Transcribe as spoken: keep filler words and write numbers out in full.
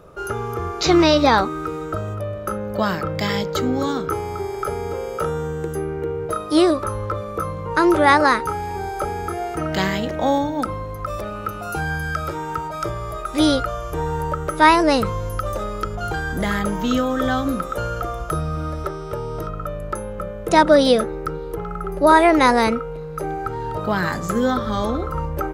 Tomato. Quả cà chua. U. Umbrella. Cái ô. V. Violin. Đàn violon. W. Watermelon. Quả dưa hấu.